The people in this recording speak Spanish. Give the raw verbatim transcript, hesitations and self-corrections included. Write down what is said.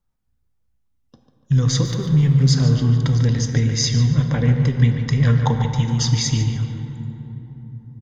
Los otros miembros adultos de la expedición aparentemente han cometido suicidio.